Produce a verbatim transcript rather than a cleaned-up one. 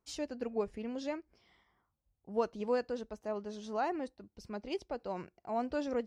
Еще это другой фильм уже. Вот, его я тоже поставила даже желаемое, чтобы посмотреть потом. Он тоже вроде